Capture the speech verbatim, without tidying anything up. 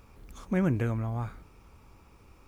ไม่เหมือนเดิมแล้วอะ